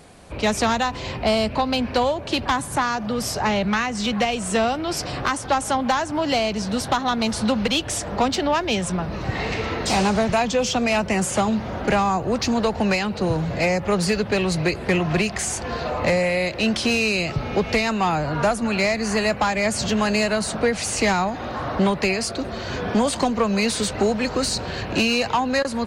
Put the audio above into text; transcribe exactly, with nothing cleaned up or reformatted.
Que a senhora é, comentou que passados é, mais de dez anos, a situação das mulheres dos parlamentos do BRICS continua a mesma. É, na verdade, eu chamei a atenção para o último documento é, produzido pelos, pelo BRICS, é, em que o tema das mulheres ele aparece de maneira superficial no texto, nos compromissos públicos e, ao mesmo